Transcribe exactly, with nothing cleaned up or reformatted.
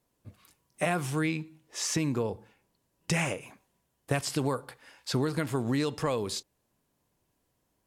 every single day. That's the work. So we're looking for real pros.